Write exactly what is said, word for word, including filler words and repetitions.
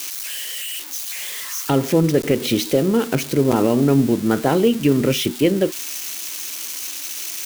Al fons d'aquest sistema es trobava un embut metàl·lic i un recipient de